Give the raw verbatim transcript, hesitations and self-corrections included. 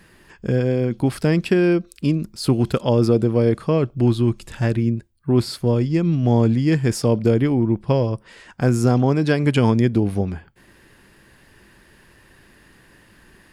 گفتن که این سقوط آزاد وایکارت بزرگترین رسوایی مالی حسابداری اروپا از زمان جنگ جهانی دومه.